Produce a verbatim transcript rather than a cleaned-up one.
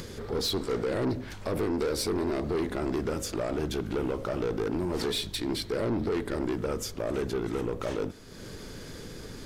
o sută de ani. Avem de asemenea doi candidați la alegerile locale de nouăzeci și cinci de ani, doi candidați la alegerile locale